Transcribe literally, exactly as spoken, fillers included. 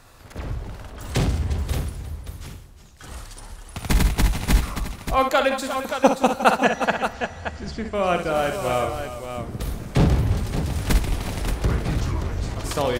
Oh, got him! Just, oh, got him just, just before I died. Wow. Wow. I stole you.